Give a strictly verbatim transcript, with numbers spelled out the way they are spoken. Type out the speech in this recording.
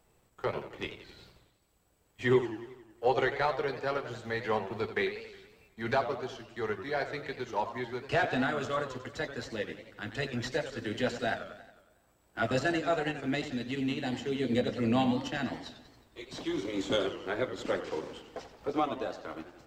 Colonel, please. You order a counterintelligence major onto the base. You double the security. I think it is obvious that... Captain, I was ordered to protect this lady. I'm taking steps to do just that. Now, if there's any other information that you need, I'm sure you can get it through normal channels. Excuse me, sir. I have the strike orders. Put them on the desk, Harvey.